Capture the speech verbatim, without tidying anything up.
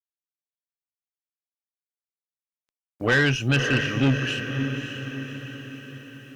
Where's Missus Luke's?